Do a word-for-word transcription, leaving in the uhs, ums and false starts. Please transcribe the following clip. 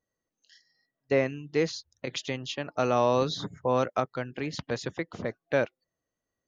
Then this extension allows for a country-specific factor.